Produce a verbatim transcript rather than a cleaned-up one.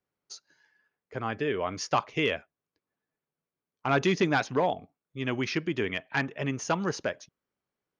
can I do? I'm stuck here. And I do think that's wrong. You know, we should be doing it. And and in some respects,